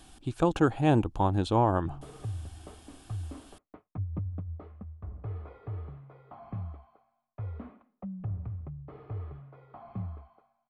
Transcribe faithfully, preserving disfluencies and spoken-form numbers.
He felt her hand upon his arm.